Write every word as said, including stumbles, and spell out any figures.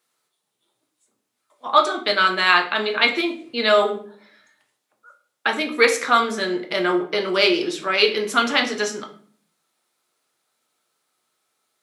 Well, I'll jump in on that. I mean, I think, you know, I think risk comes in in, a, in waves, right? And sometimes it doesn't